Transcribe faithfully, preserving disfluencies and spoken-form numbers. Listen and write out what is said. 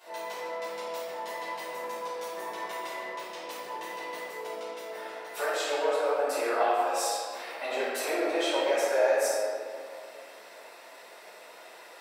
French doors open to your office, and your two additional guest beds